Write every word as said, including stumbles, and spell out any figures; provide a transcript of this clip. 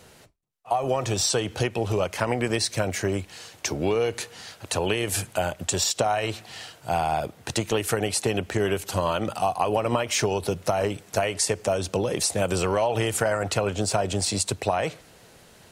I want to see people who are coming to this country to work, to live, uh, to stay, uh, particularly for an extended period of time. I, I want to make sure that they, they accept those beliefs. Now, there's a role here for our intelligence agencies to play.